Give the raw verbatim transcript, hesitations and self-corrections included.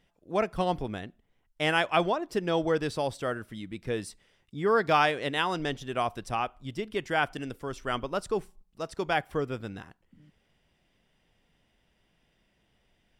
What a compliment. And I, I wanted to know where this all started for you, because you're a guy, and Alan mentioned it off the top, you did get drafted in the first round, but let's go let's go back further than that.